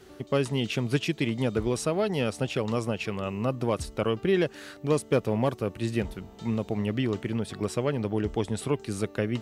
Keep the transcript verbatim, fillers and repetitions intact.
Не позднее, чем за четыре дня до голосования, сначала назначено на двадцать второе апреля, двадцать пятого марта президент, напомню, объявил о переносе голосования на более поздний срок из-за ковид